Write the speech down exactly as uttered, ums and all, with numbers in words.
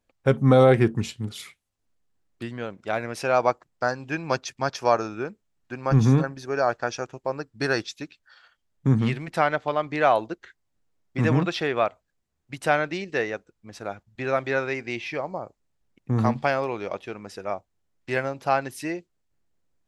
Hep merak etmişimdir. Bilmiyorum. Yani mesela bak ben dün maç maç vardı dün. Dün Hı maç hı. yüzünden biz böyle arkadaşlar toplandık. Bira içtik. Hı hı. yirmi tane falan bira aldık. Hı Bir de hı. burada şey var. Bir tane değil de ya mesela biradan bira değişiyor ama Hı hı. kampanyalar oluyor. Atıyorum mesela biranın tanesi